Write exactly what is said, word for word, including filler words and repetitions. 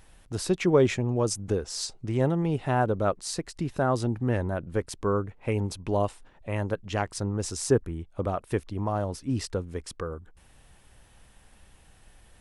The situation was this. The enemy had about sixty thousand men at Vicksburg, Haynes Bluff, and at Jackson, Mississippi, about fifty miles east of Vicksburg.